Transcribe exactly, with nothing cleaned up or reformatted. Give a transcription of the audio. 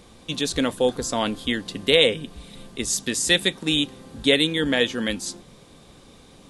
Just going to focus on here today is specifically getting your measurements